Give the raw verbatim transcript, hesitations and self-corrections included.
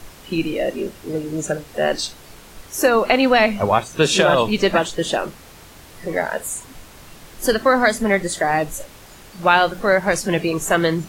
Pedia, you lazy son of a bitch. So, anyway... I watched the show. You, watched, you did watch the show. Congrats. So the Four Horsemen are described. While the Four Horsemen are being summoned